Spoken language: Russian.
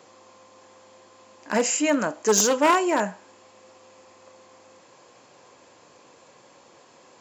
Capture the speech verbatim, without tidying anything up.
афина ты живая